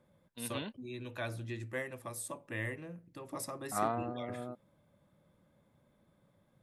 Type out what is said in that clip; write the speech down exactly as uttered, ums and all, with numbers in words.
Só Uhum. que no caso do dia de perna, eu faço só perna, então eu faço A B C D, eu acho. Ah,